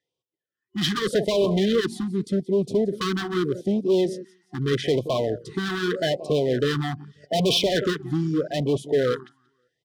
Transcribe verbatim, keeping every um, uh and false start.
You should also follow me at Susie two three two to find out where the feed is, and make sure to follow Taylor at Taylor Damo and the Shark at the underscore